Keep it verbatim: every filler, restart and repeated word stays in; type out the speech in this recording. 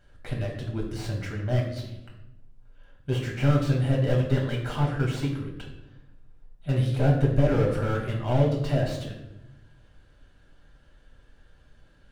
connected with the Century magazine. Mister Johnson had evidently caught her secret, and he got the better of her in all the tests.